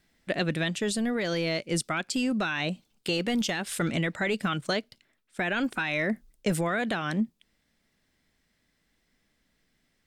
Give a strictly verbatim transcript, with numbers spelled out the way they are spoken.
of Adventures in Aurelia is brought to you by Gabe and Jeff from Interparty Conflict, Fred on Fire, Ivora Dawn,